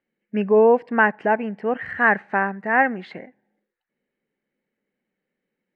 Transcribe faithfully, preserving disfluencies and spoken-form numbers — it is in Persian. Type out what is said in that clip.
میگفت مطلب اینطور خرفهم‌تر میشه.